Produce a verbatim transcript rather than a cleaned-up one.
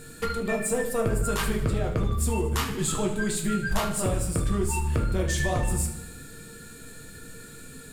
Und dann selbst alles zerfickt, ja, guck zu. Ich roll durch wie ein Panzer, es ist Chris, dein schwarzes